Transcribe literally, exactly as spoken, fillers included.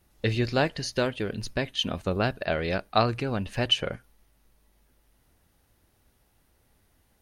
If you'd like to start your inspection of the lab area, I'll go and fetch her.